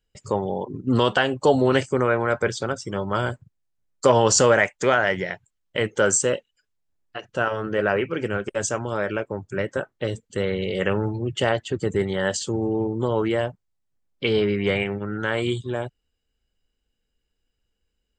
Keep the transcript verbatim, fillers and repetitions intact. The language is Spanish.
como no tan comunes que uno ve en una persona, sino más como sobreactuada ya. Entonces, hasta donde la vi, porque no alcanzamos a verla completa, este, era un muchacho que tenía a su novia, eh, vivía en una isla.